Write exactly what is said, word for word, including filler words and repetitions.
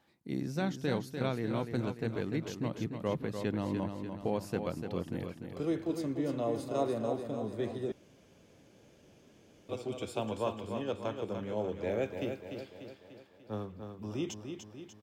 I zašto je Australian Open za tebe lično i profesionalno poseban turnir? Prvi put sam bio na Australian Openu u dve hiljade da slučaj samo dva turnira, tako da mi je ovo deveti. Lično